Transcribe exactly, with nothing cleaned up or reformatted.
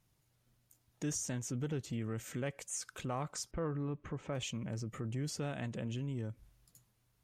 This sensibility reflects Clarke's parallel profession as a producer and engineer.